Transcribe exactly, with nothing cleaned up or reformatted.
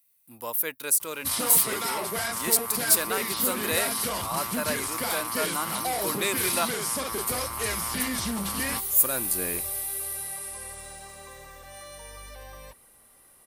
Buffett restaurant ಎಷ್ಟು ಚೆನ್ನಾಗಿತ್ತಂದ್ರೆ ಆ ತರ ಇರುತ್ತೆ ಅಂತ ನಾನು ಅನ್ಕೊಂಡೇ ಇರಲಿಲ್ಲ. ಫ್ರಾನ್ಸೆ